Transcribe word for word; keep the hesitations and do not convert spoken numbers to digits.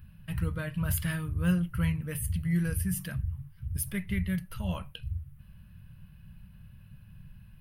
Acrobat must have a well-trained vestibular system, the spectator thought.